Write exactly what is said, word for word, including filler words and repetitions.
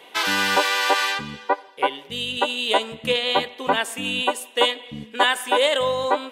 El día en que tú naciste, nacieron